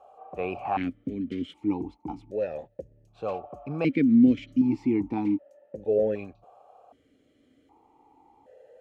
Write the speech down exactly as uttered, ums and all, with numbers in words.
they have all those flows as well. So it makes it much easier than going